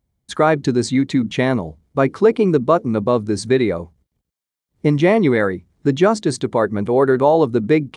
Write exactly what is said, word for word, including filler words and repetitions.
Subscribe to this YouTube channel by clicking the button above this video. In January, the Justice Department ordered all of the big